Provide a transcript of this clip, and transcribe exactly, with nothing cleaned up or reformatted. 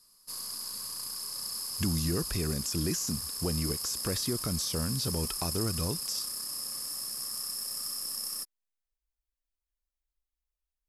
Do your parents listen when you express your concerns about other adults?